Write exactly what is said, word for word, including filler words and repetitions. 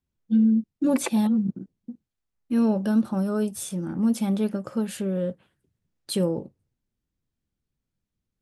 嗯，目前因为我跟朋友一起嘛，目前这个课是九